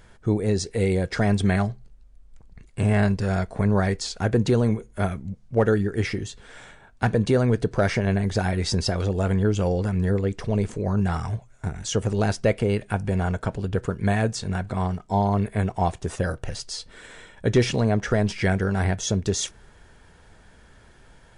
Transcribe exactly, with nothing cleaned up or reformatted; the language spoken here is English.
who is a, a trans male. And uh, Quinn writes, I've been dealing with, uh, what are your issues? I've been dealing with depression and anxiety since I was eleven years old. I'm nearly twenty-four now. Uh, so for the last decade, I've been on a couple of different meds, and I've gone on and off to therapists. Additionally, I'm transgender, and I have some dys...